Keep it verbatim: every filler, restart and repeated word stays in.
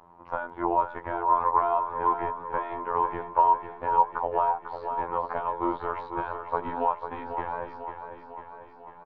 Sometimes you watch a guy run around, he'll get famed or he'll get bumped, and he'll collapse, and they'll kind of lose their snap, but you watch these guys.